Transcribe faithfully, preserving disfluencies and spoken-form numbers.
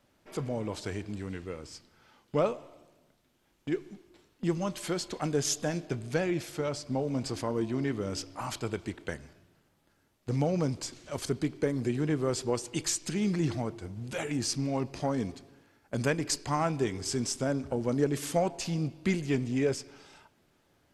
the wall of the hidden universe? Well, you, you want first to understand the very first moments of our universe after the Big Bang. The moment of the Big Bang, the universe was extremely hot, a very small point, and then expanding since then over nearly fourteen billion years